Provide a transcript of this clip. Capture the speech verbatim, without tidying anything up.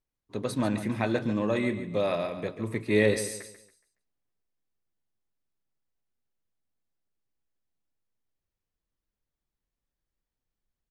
كنت بسمع ان في محلات من قريب آه، بياكلوه في اكياس.